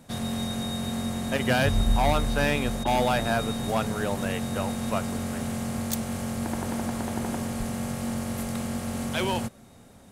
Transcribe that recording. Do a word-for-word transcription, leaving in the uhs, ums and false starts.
Hey guys, all I'm saying is all I have is one real nade. Don't fuck with me. I will